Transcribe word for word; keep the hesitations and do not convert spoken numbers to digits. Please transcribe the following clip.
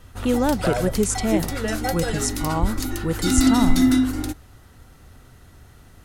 He loved it with his tail, with his paw, with his tongue.